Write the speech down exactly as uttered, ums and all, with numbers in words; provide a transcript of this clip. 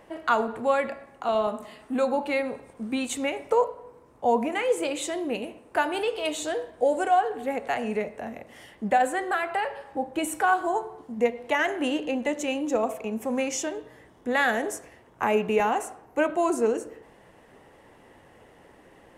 outward लोगों के बीच में, तो ऑर्गेनाइजेशन में कम्युनिकेशन ओवरऑल रहता ही रहता है, डजंट मैटर वो किसका हो, there can be interchange of information, plans, ideas, proposals